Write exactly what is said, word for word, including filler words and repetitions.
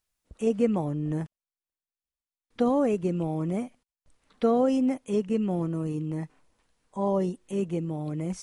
Egemon. To egemone, toin egemonoin, oi egemones,